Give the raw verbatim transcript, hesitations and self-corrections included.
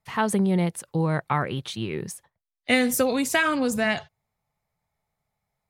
housing units, or R H Us. And so what we found was that